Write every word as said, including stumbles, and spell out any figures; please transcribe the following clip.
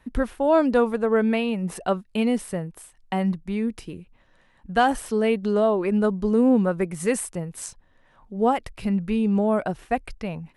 performed over the remains of innocence and beauty, thus laid low in the bloom of existence, what can be more affecting?